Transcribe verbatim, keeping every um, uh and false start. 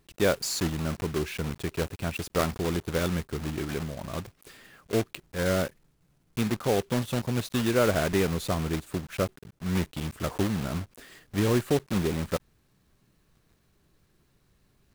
långsiktiga synen på börsen tycker att det kanske sprang på lite väl mycket under juli månad. Och eh, indikatorn som kommer styra det här, det är nog sannolikt fortsatt mycket inflationen. Vi har ju fått en del inflation